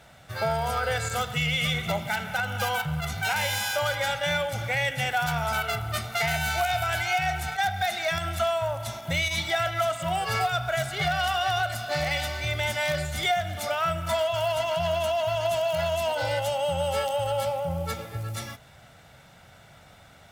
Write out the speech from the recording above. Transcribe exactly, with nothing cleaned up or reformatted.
Por eso digo cantando la historia de un general que fue valiente peleando, Villa lo supo apreciar en Jiménez y en Durango.